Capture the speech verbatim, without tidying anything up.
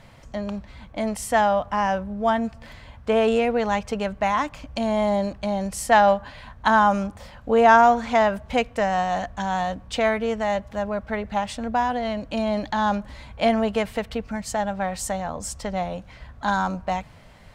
And, and so uh, one day a year we like to give back, and, and so um, we all have picked a, a charity that, that we're pretty passionate about, and, and, um, and we give fifty percent of our sales today um, back.